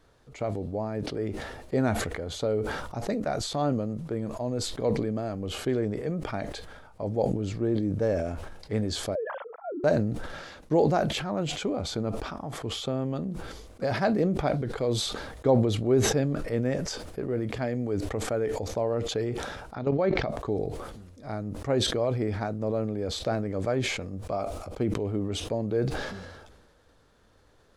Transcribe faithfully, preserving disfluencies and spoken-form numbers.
travelled widely in Africa. So I think that Simon, being an honest, godly man, was feeling the impact of what was really there in his faith. Then brought that challenge to us in a powerful sermon. It had impact because God was with him in it. It really came with prophetic authority and a wake-up call. And praise God, he had not only a standing ovation, but a people who responded.